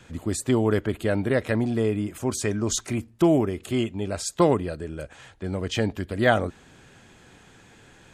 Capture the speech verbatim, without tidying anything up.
di queste ore, perché Andrea Camilleri forse è lo scrittore che nella storia del, del Novecento italiano,